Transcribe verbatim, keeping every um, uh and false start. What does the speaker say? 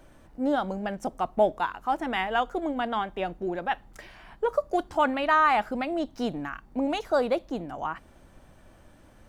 เหงื่อมึงมันสกปรกอ่ะเข้าใจไหมแล้วคือมึงมานอนเตียงกูแล้วแบบแล้วก็กูทนไม่ได้อ่ะคือแม่งมีกลิ่นอ่ะมึงไม่เคยได้กลิ่นเหรอวะ